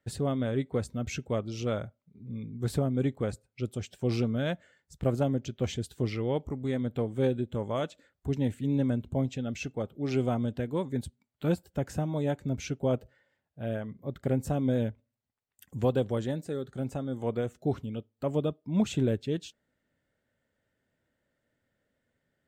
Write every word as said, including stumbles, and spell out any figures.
wysyłamy request na przykład, że wysyłamy request, że coś tworzymy, sprawdzamy, czy to się stworzyło, próbujemy to wyedytować, później w innym endpoincie na przykład używamy tego, więc to jest tak samo jak na przykład e, odkręcamy wodę w łazience i odkręcamy wodę w kuchni. No ta woda musi lecieć.